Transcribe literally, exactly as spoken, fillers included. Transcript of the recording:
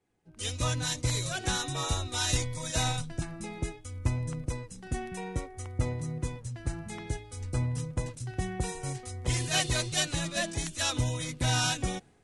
Nyingo nangi onamo maikuya Ile nyokene beti jamu igani